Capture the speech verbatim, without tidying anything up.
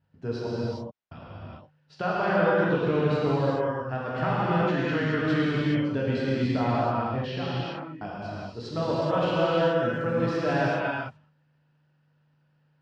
This one. Stop by our local film store, have a complimentary drink or two, W C B style, and shop. The smell of fresh leather and friendly staff